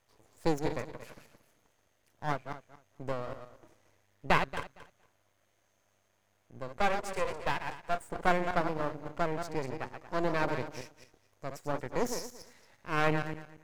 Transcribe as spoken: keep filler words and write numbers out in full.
physical or the back, the current steering back, that's the current coming out, the current steering back on an average, that's what it is. And